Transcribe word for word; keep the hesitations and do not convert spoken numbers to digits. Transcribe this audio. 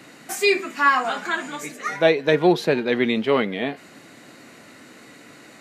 Superpower. I've kind of lost it. They, they've all said that they're really enjoying it.